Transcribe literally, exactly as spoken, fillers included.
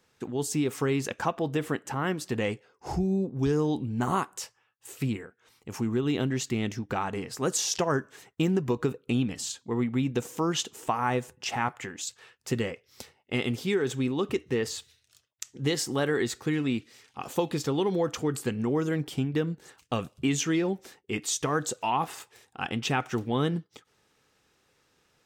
we'll see a phrase a couple different times today, who will not fear, if we really understand who God is. Let's start in the book of Amos, where we read the first five chapters today. And here, as we look at this, this letter is clearly uh, focused a little more towards the northern kingdom of Israel. It starts off uh, in chapter one